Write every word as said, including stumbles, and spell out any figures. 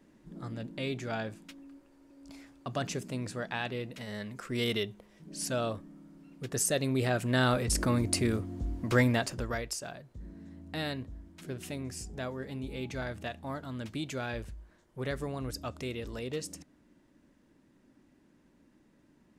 on the A drive, a bunch of things were added and created. So with the setting we have now, it's going to bring that to the right side. And for the things that were in the A drive that aren't on the B drive, whatever one was updated latest,